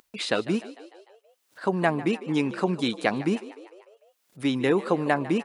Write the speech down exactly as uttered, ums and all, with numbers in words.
Sở biết. Không năng biết nhưng không gì chẳng biết. Vì nếu không năng biết